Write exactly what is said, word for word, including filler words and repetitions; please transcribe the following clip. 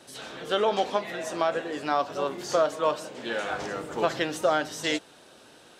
There's a lot more confidence in my abilities now because of the first loss. Yeah, yeah, of course. Fucking starting to see